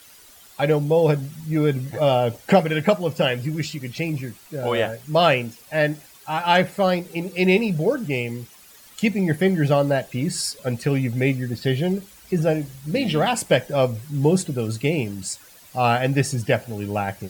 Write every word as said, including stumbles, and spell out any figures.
I know Mo had you had uh, commented a couple of times. You wish you could change your uh, oh, yeah. mind, and I, I find in, in any board game, keeping your fingers on that piece until you've made your decision is a major aspect of most of those games, uh, and this is definitely lacking.